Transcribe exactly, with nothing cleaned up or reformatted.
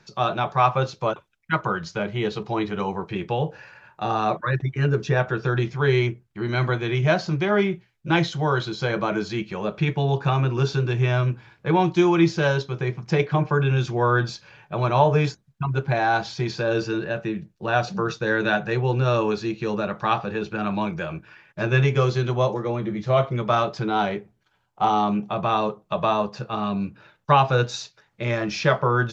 uh, not prophets, but shepherds that he has appointed over people. Uh, right at the end of chapter thirty-three, you remember that he has some very nice words to say about Ezekiel, that people will come and listen to him. They won't do what he says, but they take comfort in his words. And when all these come to pass, he says at the last verse there that they will know, Ezekiel, that a prophet has been among them. And then he goes into what we're going to be talking about tonight, um, about, about um, prophets and shepherds